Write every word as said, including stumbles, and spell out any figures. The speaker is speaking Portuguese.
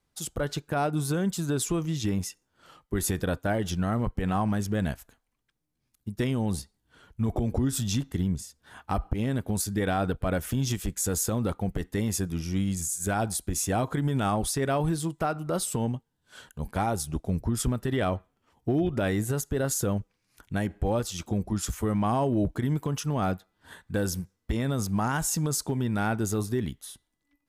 praticados antes da sua vigência, por se tratar de norma penal mais benéfica. Item onze. No concurso de crimes, a pena considerada para fins de fixação da competência do juizado especial criminal será o resultado da soma, no caso do concurso material, ou da exasperação, na hipótese de concurso formal ou crime continuado, das penas máximas cominadas aos delitos.